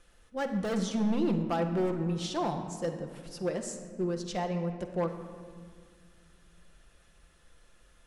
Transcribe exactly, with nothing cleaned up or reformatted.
"What does you mean by beurre méchant?" said the Swiss, who was chatting with the four